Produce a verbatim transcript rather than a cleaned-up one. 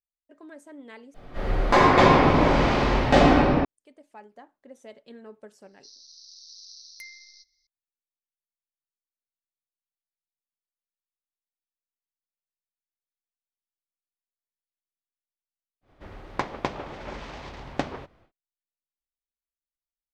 como ese análisis. ¿Qué te falta crecer en lo personal?